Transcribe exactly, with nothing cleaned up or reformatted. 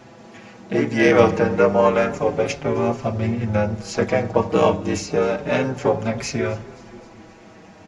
A V A will tender more land for vegetable farming in the second quarter of this year and from next year.